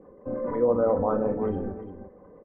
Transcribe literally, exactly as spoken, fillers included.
We all know what my name is.